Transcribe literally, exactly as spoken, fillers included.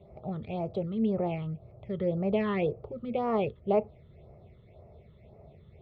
อ่อนแอจนไม่มีแรง เธอเดินไม่ได้ พูดไม่ได้ และ